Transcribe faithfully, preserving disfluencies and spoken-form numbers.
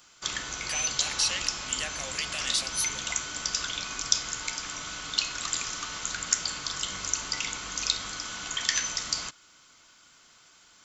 Karl Marxek milaka horritan esan zuela.